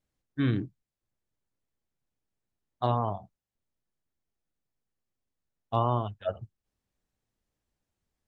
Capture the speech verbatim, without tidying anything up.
嗯，哦哦，了解。